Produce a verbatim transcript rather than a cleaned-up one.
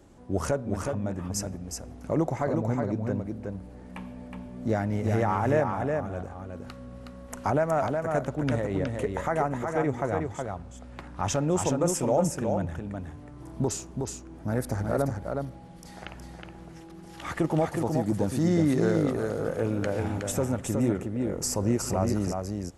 وخد محمد بن سلمة. اقول لكم حاجه مهمه جدا, مهمة جدا يعني, يعني هي علامه علامه على ده على ده علامه علامه تكاد تكون نهائيه، حاجه عن البخاري وحاجه عن مسلم عشان نوصل عشان بس لعمق المنهج. بص بص احنا هنفتح القلم القلم احكي لكم موقف لطيف جدا في استاذنا الكبير الصديق العزيز